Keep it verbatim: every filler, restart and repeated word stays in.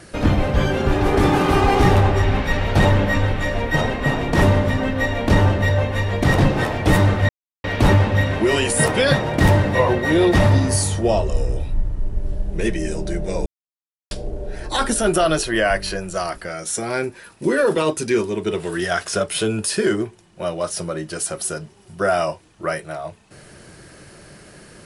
Will he spit or will he swallow? Maybe he'll do both. Aka-san's honest reactions, Aka-san. We're about to do a little bit of a reacception to, well, what somebody just have said, brow, right now.